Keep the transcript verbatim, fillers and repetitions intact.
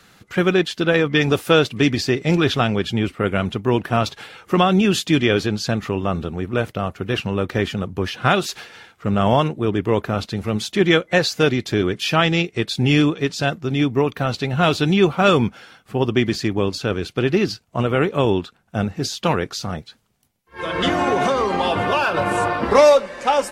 Privileged today of being the first B B C English language news programme to broadcast from our new studios in central London. We've left our traditional location at Bush House. From now on, we'll be broadcasting from Studio S thirty-two. It's shiny, it's new, it's at the new broadcasting house, a new home for the B B C World Service, but it is on a very old and historic site. The new home of wireless broadcast.